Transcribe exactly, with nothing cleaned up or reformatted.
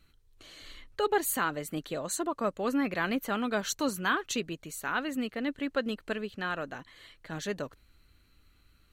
Dobar saveznik je osoba koja poznaje granice onoga što znači biti saveznik, a ne pripadnik prvih naroda, kaže doktor.